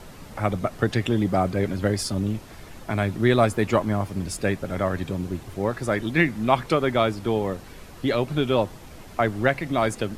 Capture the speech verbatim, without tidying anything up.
had a particularly bad day and it was very sunny, and I realized they dropped me off in the estate that I'd already done the week before, because I literally knocked on the guy's door. He opened it up. I recognized him